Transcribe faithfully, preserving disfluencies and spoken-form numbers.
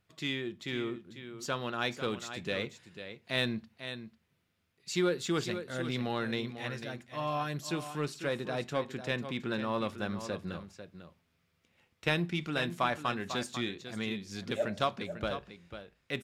to to, to someone I someone coached I today, coached today, and and she was she was she saying was, early, morning, early morning, and it's like, oh, I'm so oh, frustrated. I'm so frustrated. I talked to ten people, and all of them said no. Said no. Ten people and five hundred, just to, I mean, it's a different topic, but it's